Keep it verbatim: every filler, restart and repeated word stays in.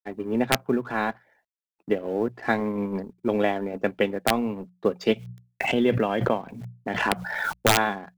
อ่าอย่างงี้นะครับคุณลูกค้าเดี๋ยวทางโรงแรมเนี่ยจำเป็นจะต้องตรวจเช็กให้เรียบร้อยก่อนนะครับว่า